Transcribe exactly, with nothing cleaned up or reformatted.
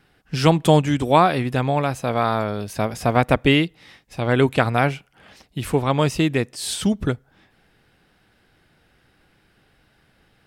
Jambe tendue droit, évidemment, là, ça va, ça, ça va taper, ça va aller au carnage. Il faut vraiment essayer d'être souple.